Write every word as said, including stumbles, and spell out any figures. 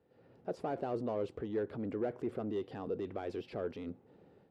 That's five thousand dollars per year coming directly from the account that the advisor is charging.